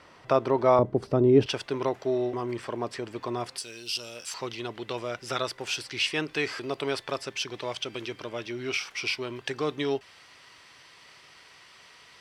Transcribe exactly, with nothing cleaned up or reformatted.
Ta droga powstanie jeszcze w tym roku. Mam informację od wykonawcy, że wchodzi na budowę zaraz po Wszystkich Świętych, natomiast prace przygotowawcze będzie prowadził już w przyszłym tygodniu.